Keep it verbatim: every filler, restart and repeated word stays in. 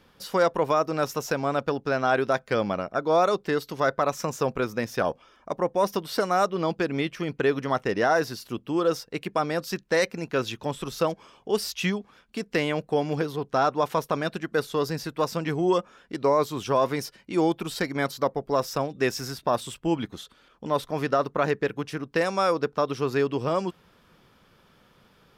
Foi aprovado nesta semana pelo plenário da Câmara. Agora o texto vai para a sanção presidencial. A proposta do Senado não permite o emprego de materiais, estruturas, equipamentos e técnicas de construção hostil que tenham como resultado o afastamento de pessoas em situação de rua, idosos, jovens e outros segmentos da população desses espaços públicos. O nosso convidado para repercutir o tema é o deputado Joseildo Ramos.